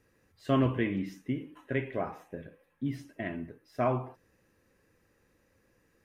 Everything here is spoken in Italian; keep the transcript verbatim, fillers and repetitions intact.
Sono previsti tre cluster: East End, South